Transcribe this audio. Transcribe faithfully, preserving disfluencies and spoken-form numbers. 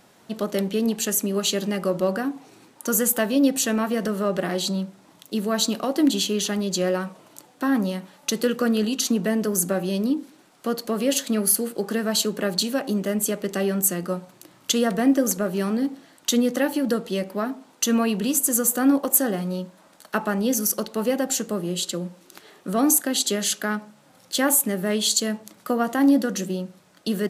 i potępieni przez miłosiernego Boga, to zestawienie przemawia do wyobraźni. I właśnie o tym dzisiejsza niedziela. Panie, czy tylko nieliczni będą zbawieni? Pod powierzchnią słów ukrywa się prawdziwa intencja pytającego. Czy ja będę zbawiony? Czy nie trafił do piekła? Czy moi bliscy zostaną ocaleni? A Pan Jezus odpowiada przypowieścią. Wąska ścieżka, ciasne wejście, kołatanie do drzwi i